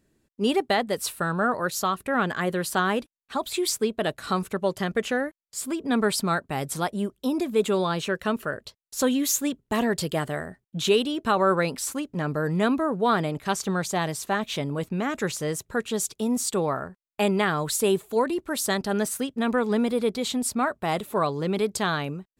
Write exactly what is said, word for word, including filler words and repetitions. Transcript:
Need a bed that's firmer or softer on either side? Helps you sleep at a comfortable temperature? Sleep Number smart beds let you individualize your comfort, so you sleep better together. J D Power ranks Sleep Number number one in customer satisfaction with mattresses purchased in-store. And now, save forty percent on the Sleep Number Limited Edition smart bed for a limited time.